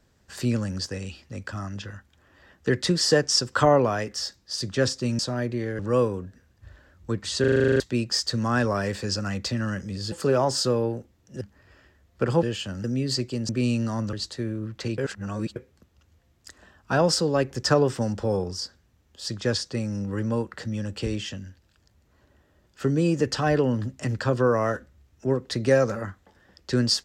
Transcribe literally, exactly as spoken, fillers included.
feelings they, they conjure. There are two sets of car lights suggesting side ear road, which speaks to my life as an itinerant musician. Hopefully also, but hopefully the music in being on those to take care of. I also like the telephone poles, suggesting remote communication. For me, the title and cover art work together to inspire